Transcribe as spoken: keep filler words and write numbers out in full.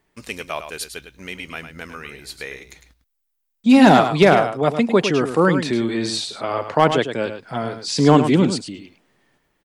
something about this, but maybe my memory is vague. Yeah, yeah. Well, I think what you're referring to is a project that uh, Semyon Vilinsky